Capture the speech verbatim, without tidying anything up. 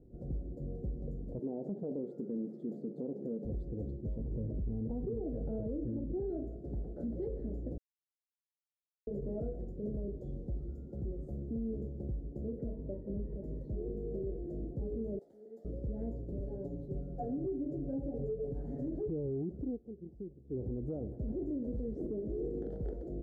Тэрний олон followersтэй байна гэж ерөөсө зураг тавиад болчихдаг гэж биш аахгүй. Олон нэг энэ компани контент хардаг. Зураг, имиж, стил, мейкап, мейкап олон яг яаж яараа гэж. Энийг бид басаа яа өдрөө тун төлөв гэж байгаа юм аа.